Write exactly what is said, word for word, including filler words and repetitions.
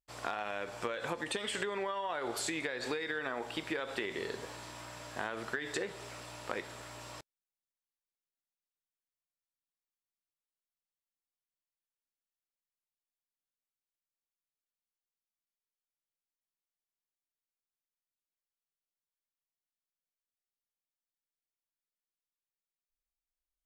Uh, but hope your tanks are doing well. I will see you guys later, and I will keep you updated. Have a great day. Bye.